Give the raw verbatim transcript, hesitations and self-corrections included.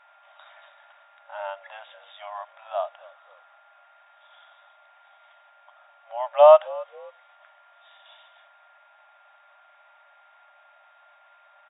And this is your blood. More blood?